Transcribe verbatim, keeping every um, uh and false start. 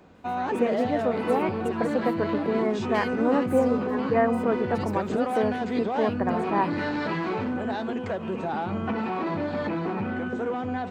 Servicio social y prácticas profesionales. O sea, no nos piden financiar un proyecto como aquí, pero es tipo trabajar.